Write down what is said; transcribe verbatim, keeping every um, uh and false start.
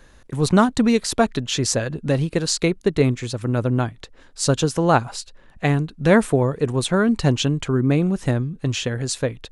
It was not to be expected, she said, that he could escape the dangers of another night, such as the last, and, therefore, it was her intention to remain with him and share his fate.